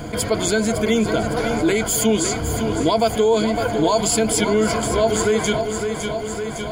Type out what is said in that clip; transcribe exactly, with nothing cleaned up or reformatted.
Para duzentos e trinta, leite SUS, nova torre, novos centros cirúrgicos, novos leitos de...